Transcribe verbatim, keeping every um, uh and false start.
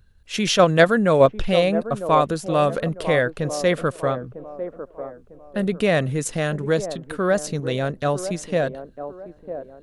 She shall never know a pang a father's love and care can save her from. And again his hand rested caressingly on Elsie's head.